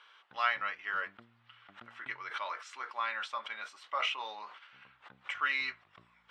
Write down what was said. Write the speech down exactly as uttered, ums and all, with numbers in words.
line right here. I, I forget what they call it, like slick line or something. It's a special tree